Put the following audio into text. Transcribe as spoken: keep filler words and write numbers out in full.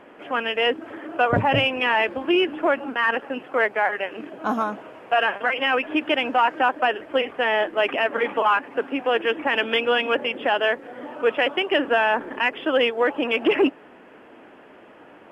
which one it is, but we're heading, uh, I believe, towards Madison Square Garden. Uh-huh. But uh, right now we keep getting blocked off by the police at, like, every block, so people are just kind of mingling with each other, which I think is uh, actually working against